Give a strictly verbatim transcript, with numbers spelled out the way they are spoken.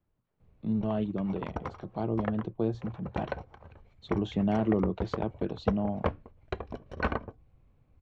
no hay donde escapar. Obviamente puedes intentar solucionarlo, lo que sea, pero si no,